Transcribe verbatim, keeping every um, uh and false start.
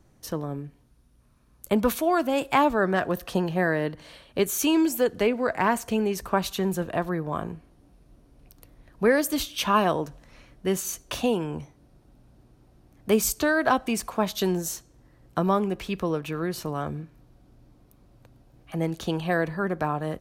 Jerusalem. And before they ever met with King Herod, it seems that they were asking these questions of everyone. Where is this child, this king? They stirred up these questions among the people of Jerusalem. And then King Herod heard about it,